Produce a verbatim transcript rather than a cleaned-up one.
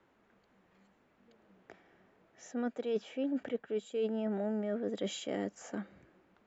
смотреть фильм приключения мумия возвращается